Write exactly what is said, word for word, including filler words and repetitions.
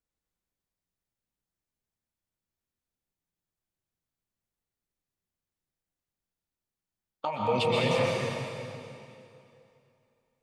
Ah, bom demais.